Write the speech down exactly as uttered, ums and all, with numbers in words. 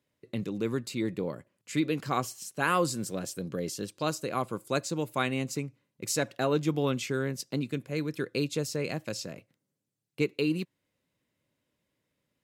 and delivered to your door. Treatment costs thousands less than braces, plus they offer flexible financing, accept eligible insurance, and you can pay with your H S A F S A. Get eighty